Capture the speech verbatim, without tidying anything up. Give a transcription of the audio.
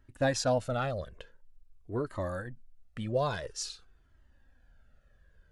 Make thyself an island. Work hard. Be wise.